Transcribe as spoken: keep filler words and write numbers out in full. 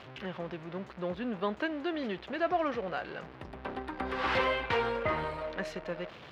Et rendez-vous donc dans une vingtaine de minutes. Mais d'abord le journal. C'est avec